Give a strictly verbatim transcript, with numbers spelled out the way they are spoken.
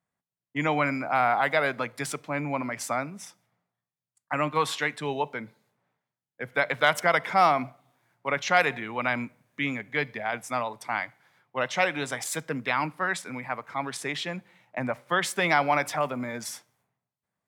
You know, when uh, I got to like discipline one of my sons, I don't go straight to a whooping. If that if that's got to come, what I try to do when I'm being a good dad, it's not all the time. What I try to do is I sit them down first and we have a conversation. And the first thing I want to tell them is,